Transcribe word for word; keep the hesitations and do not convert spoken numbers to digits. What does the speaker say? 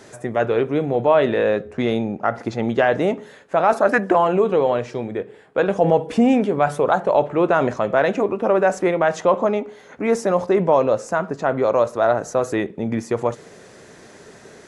هستیم و داریم روی موبایل توی این اپلیکیشن میگردیم، فقط سرعت دانلود رو به ما نشون میده، ولی خب ما پینگ و سرعت آپلود هم میخوایم. برای اینکه اون دو تا رو به دست بیاریم بعد چیکار کنیم؟ روی سه نقطه بالا سمت چپ یا راست بر اساس انگلیسی یا فارسی